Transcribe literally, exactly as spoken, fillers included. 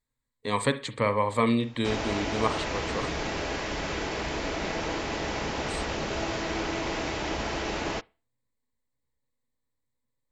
Et en fait, tu peux avoir vingt minutes de, de, de marche, quoi, tu vois.